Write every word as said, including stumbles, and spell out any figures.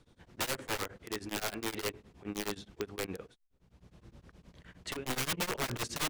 Therefore, it is not needed when used with Windows. To enable or disable